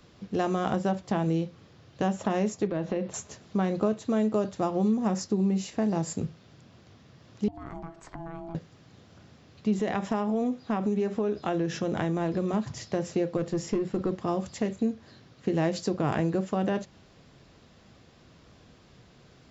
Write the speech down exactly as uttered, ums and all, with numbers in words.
Lama Asabtani. Das heißt übersetzt, mein Gott, mein Gott, warum hast du mich verlassen? Diese Erfahrung haben wir wohl alle schon einmal gemacht, dass wir Gottes Hilfe gebraucht hätten, vielleicht sogar eingefordert.